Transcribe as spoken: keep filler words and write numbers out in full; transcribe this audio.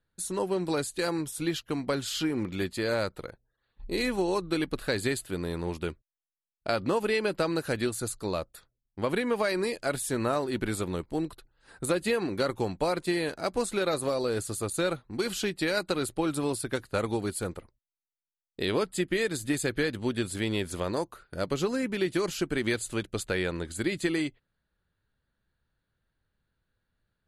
с новым властям слишком большим для театра, и его отдали под хозяйственные нужды. Одно время там находился склад. Во время войны арсенал и призывной пункт, затем горком партии, а после развала СССР бывший театр использовался как торговый центр. И вот теперь здесь опять будет звенеть звонок, а пожилые билетерши приветствовать постоянных зрителей.